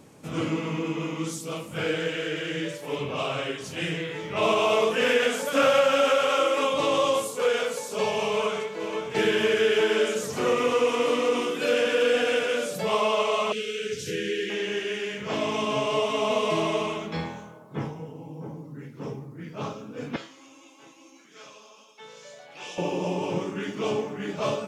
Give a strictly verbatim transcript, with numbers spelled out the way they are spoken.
Loose the faithful lightning of his terrible swift sword. His truth is marching on. Glory, glory, hallelujah. Glory, glory, hallelujah.